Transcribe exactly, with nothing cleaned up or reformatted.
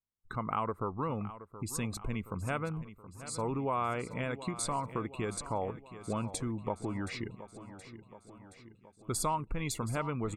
come out of her room, he sings Penny from Heaven, So Do I, and a cute song for the kids called One, Two, Buckle Your Shoe. The song Pennies from Heaven was